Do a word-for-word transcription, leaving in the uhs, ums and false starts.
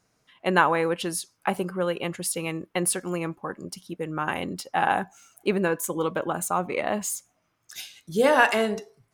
in that way, which is, I think, really interesting and, and certainly important to keep in mind, uh, even though it's a little bit less obvious. Yeah. And